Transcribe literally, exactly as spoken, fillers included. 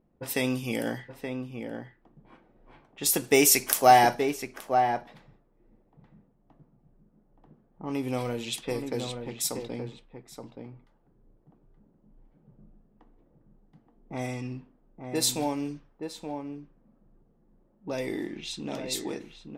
thing here, thing here. Just a basic clap, basic clap. I don't even know what I just picked. I, I just picked I just something. Picked. I just picked something. And, and this one, this one, layers nice layers. with